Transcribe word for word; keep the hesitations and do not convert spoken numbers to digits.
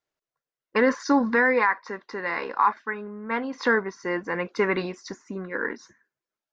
It is still very active today, offering many services and activities to seniors.